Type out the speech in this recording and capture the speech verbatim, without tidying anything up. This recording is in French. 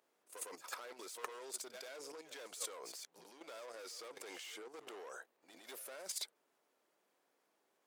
From timeless pearls to dazzling gemstones, Blue Nile has something she'll adore. Need it fast?